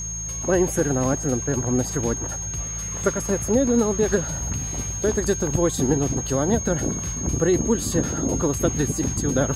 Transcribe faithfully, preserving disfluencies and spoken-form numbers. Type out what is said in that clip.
моим соревновательным темпом на сегодня. Что касается медленного бега, то это где-то восемь минут на километр при пульсе около ста тридцати пяти ударов